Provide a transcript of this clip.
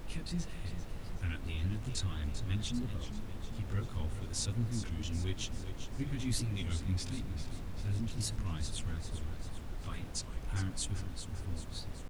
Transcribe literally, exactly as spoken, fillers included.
kept his head, and at the end of the time mentioned above, he broke off with a sudden conclusion which, reproducing the opening statement, pleasantly surprised Rathbone by its apparent swiftness and force.